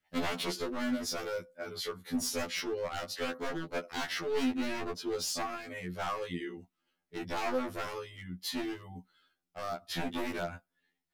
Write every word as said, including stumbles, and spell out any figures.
And not just awareness at a, at a sort of conceptual, abstract level, but actually being able to assign a value, a dollar value to, uh, to data.